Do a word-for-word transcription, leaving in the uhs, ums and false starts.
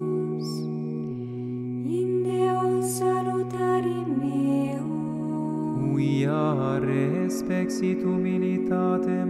Via respexit humilitatem